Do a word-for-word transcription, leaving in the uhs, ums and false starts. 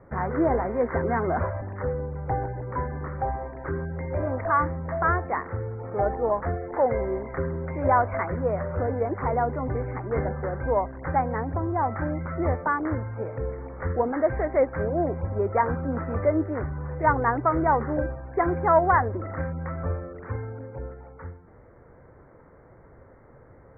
啊，越来越响亮了。健康、发展、合作、共赢，制药产业和原材料种植产业的合作在南方药都越发密切。我们的税税服务也将继续跟进，让南方药都香飘万里。